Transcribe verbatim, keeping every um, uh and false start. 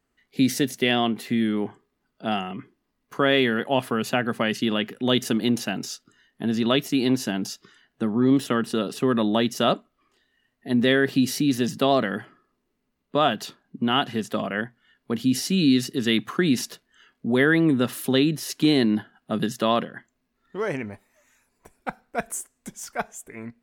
he sits down to um, pray or offer a sacrifice, he like lights some incense. And as he lights the incense, the room starts uh, sort of lights up. And there he sees his daughter, but not his daughter. What he sees is a priest wearing the flayed skin of his daughter. Wait a minute. That's disgusting.